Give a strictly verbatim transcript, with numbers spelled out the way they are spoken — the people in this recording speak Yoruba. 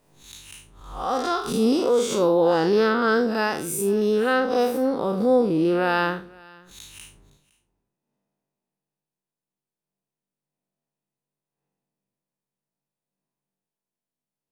Ní oṣù Ọ̀wàwà ni a máa ń gba ìsinmi ráńpẹ́ fún ọdún òmìnira.